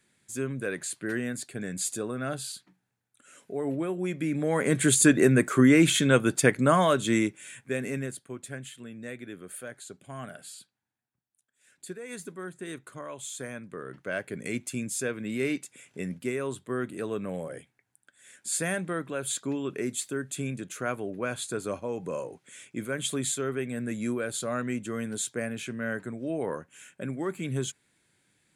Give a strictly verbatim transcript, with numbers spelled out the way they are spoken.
that experience can instill in us? Or will we be more interested in the creation of the technology than in its potentially negative effects upon us? Today is the birthday of Carl Sandburg, back in eighteen seventy-eight in Galesburg, Illinois. Sandburg left school at age thirteen to travel west as a hobo, eventually serving in the U S Army during the Spanish-American War and working his